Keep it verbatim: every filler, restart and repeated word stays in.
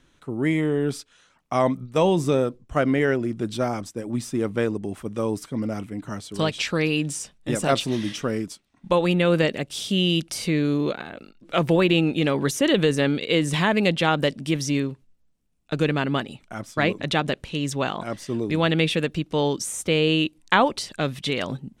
careers. Um, those are primarily the jobs that we see available for those coming out of incarceration. So like trades and yeah, such. Absolutely trades. But we know that a key to um, avoiding, you know, recidivism is having a job that gives you a good amount of money. Absolutely. Right? A job that pays well. Absolutely. We want to make sure that people stay out of jail,